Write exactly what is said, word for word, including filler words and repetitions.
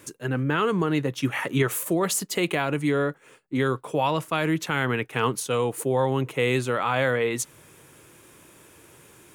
an amount of money that you ha- you're forced to take out of your your qualified retirement account, so four oh one k's or I R As.